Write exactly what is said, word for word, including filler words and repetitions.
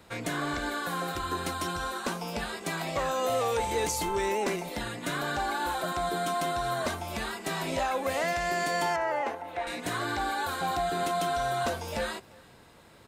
Oh yes we Yahweh